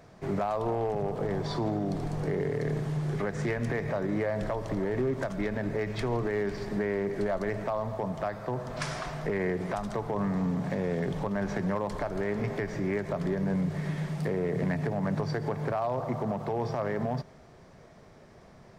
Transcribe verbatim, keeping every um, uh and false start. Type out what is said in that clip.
Dado eh, su eh, reciente estadía en cautiverio y también el hecho de, de, de haber estado en contacto eh, tanto con, eh, con el señor Oscar Denis, que sigue también en, eh, en este momento secuestrado, y como todos sabemos,